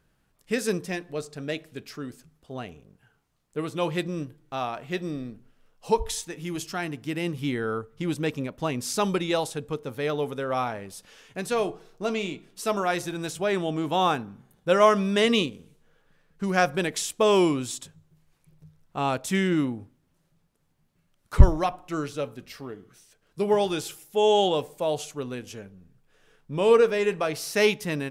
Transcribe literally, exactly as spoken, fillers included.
His intent was to make the truth plain. There was no hidden, uh, hidden hooks that he was trying to get in here. He was making it plain. Somebody else had put the veil over their eyes. And so let me summarize it in this way and we'll move on. There are many who have been exposed uh, to corrupters of the truth. The world is full of false religion, motivated by Satan